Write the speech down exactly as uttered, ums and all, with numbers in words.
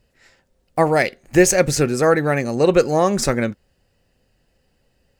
Alright, this episode is already running a little bit long, so I'm going to